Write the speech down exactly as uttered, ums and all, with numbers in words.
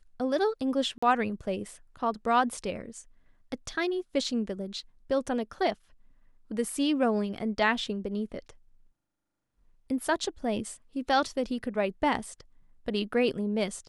a little English watering place called Broadstairs, a tiny fishing village built on a cliff, with the sea rolling and dashing beneath it. In such a place he felt that he could write best, but he greatly missed